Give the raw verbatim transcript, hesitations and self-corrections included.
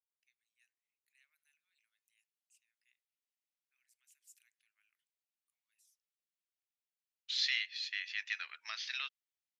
que veían, creaban algo y lo vendían, sino que ahora es más abstracto el valor. ¿Cómo ves? Sí, sí, sí entiendo. Más en los